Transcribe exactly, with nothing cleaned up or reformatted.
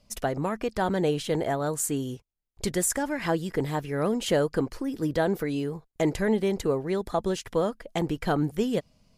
by Market Domination, L L C. To discover how you can have your own show completely done for you and turn it into a real published book and become the